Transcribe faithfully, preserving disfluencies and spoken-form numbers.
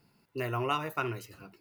ไหนลองเล่าให้ฟังหน่อยสิครับ